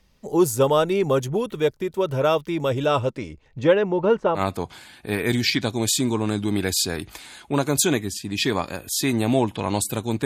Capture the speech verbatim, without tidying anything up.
ઉઝ ઝમાની મજબૂત વ્યક્તિત્વ ધરાવતી મહિલા હતી, જેણે મુઘલ સામ્રાજ્ય è riuscita come singolo nel duemilasei. Una canzone che si diceva eh, segna molto la nostra contemporaneità.